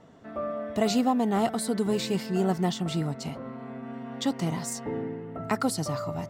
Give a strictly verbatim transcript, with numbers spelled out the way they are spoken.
Prežívame najosudovejšie chvíle v našom živote. Čo teraz? Ako sa zachovať?